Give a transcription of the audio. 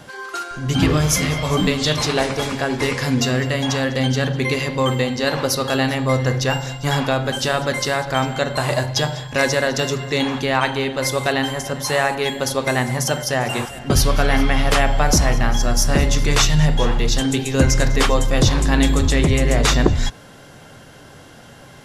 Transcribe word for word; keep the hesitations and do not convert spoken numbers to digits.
BK भाई से बहुत डेंजर, चिल्लाई तो निकालते खंजर। डेंजर डेंजर बीके है बहुत डेंजर, बसवा कल्याण है बहुत अच्छा। यहाँ का बच्चा बच्चा काम करता है अच्छा। राजा राजा झुकते इनके आगे, बसवा कल्याण है सबसे आगे, बसवा कल्याण है सबसे आगे। बसवा कल्याण में है रैपर साइड डांसर, सा एजुकेशन है पॉलिटिशियन। बीके गर्ल्स करते बहुत फैशन, खाने को चाहिए रेशन।